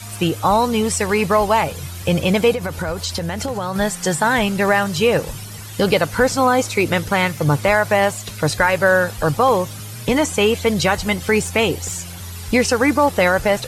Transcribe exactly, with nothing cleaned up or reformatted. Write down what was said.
It's the all-new Cerebral Way, an innovative approach to mental wellness designed around you. You'll get a personalized treatment plan from a therapist, prescriber, or both in a safe and judgment-free space. Your Cerebral therapist